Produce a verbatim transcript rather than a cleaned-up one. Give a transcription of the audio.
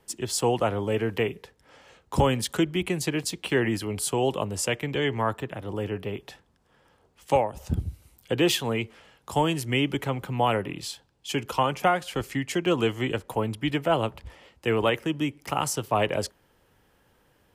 if sold at a later date. Coins could be considered securities when sold on the secondary market at a later date. Fourth, additionally, coins may become commodities. Should contracts for future delivery of coins be developed, they will likely be classified as